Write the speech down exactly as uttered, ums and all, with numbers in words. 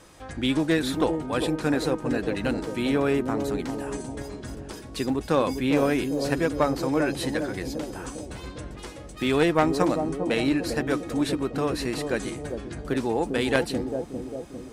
미국의 수도 워싱턴에서 보내드리는 브이오에이 방송입니다. 지금부터 브이오에이 새벽 방송을 시작하겠습니다. 브이오에이 방송은 매일 새벽 두 시부터 세 시까지, 그리고 매일 아침